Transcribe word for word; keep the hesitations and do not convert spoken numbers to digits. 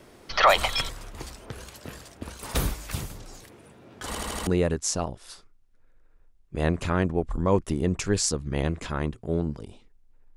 Destroyed. At itself. Mankind will promote the interests of mankind only.